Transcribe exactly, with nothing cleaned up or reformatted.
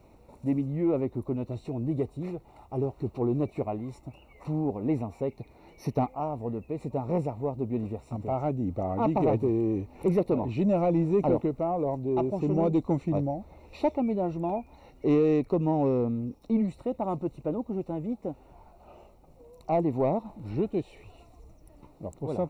des milieux avec connotation négative, alors que pour le naturaliste, pour les insectes, c'est un havre de paix, c'est un réservoir de biodiversité. Un paradis, paradis un qui paradis. a été Exactement. généralisé quelque alors, part lors de ces mois de confinement. Ouais. Chaque aménagement est comment, euh, illustré par un petit panneau que je t'invite à aller voir. Je te suis. Alors pour voilà.